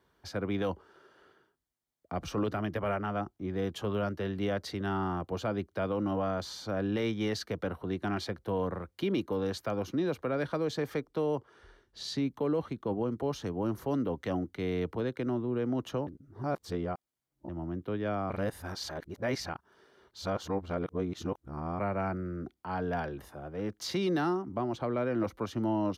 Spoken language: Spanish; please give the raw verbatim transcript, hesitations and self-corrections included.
ha servido absolutamente para nada, y de hecho durante el día China pues ha dictado nuevas leyes que perjudican al sector químico de Estados Unidos, pero ha dejado ese efecto psicológico, buen pose, buen fondo, que aunque puede que no dure mucho, de momento ya rezas al alza. De China vamos a hablar en los próximos